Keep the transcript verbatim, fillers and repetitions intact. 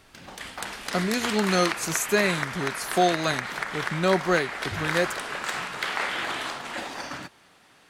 A musical note sustained to its full length, with no break between it